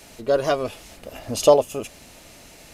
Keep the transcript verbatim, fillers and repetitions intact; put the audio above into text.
You got to have a install a